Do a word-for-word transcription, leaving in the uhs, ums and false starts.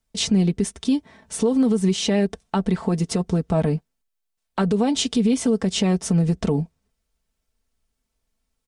Цветочные лепестки словно возвещают о приходе теплой поры. Одуванчики весело качаются на ветру.